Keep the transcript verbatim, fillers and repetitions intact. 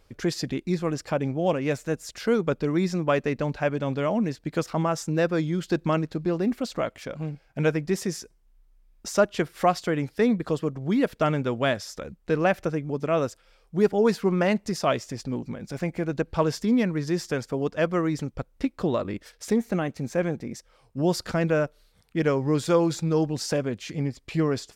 electricity. Israel is cutting water. Yes, that's true. But the reason why they don't have it on their own is because Hamas never used that money to build infrastructure. Mm. And I think this is such a frustrating thing, because what we have done in the West, the left, I think more than others, we have always romanticized these movements. I think that the Palestinian resistance, for whatever reason, particularly since the nineteen seventies, was kind of, you know, Rousseau's noble savage in its purest